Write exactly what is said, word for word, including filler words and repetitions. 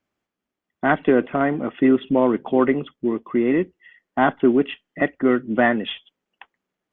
After a time, a few small recordings were created, after which Edgar vanished.